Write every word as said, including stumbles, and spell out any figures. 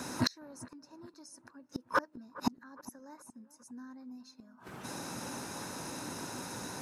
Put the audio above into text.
Manufacturers continue to support the equipment and obsolescence is not an issue.